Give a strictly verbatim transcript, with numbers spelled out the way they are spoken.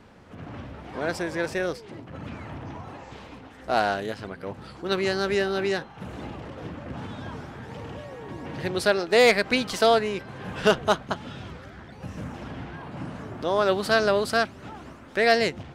Muéranse, desgraciados. Ah, ya se me acabó. Una vida, una vida, una vida. Déjenme usarla. Deja, pinche Sonic. No, la voy a usar, la voy a usar. Pégale.